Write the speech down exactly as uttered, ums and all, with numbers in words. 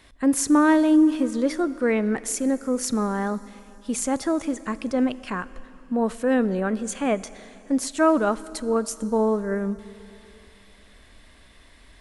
And smiling his little grim, cynical smile, he settled his academic cap more firmly on his head and strolled off towards the ballroom.